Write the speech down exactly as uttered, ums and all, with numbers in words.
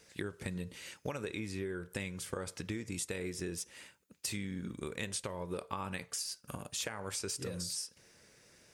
your opinion, one of the easier things for us to do these days is to install the Onyx uh, shower systems. Yes.